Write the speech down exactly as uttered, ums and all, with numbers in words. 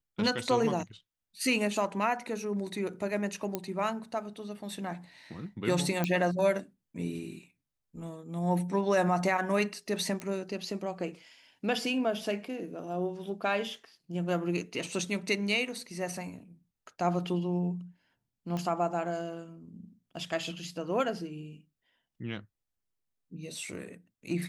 As Na caixas totalidade. automáticas. Sim, as automáticas, o multi- pagamentos com multibanco, estava tudo a funcionar. Olha, bem Eles bom. tinham gerador e não, não houve problema. Até à noite teve sempre, teve sempre ok. Mas sim, mas sei que lá houve locais que tinham que abrir- as pessoas tinham que ter dinheiro se quisessem, que estava tudo, não estava a dar a- as caixas registadoras e, Yeah. e esses.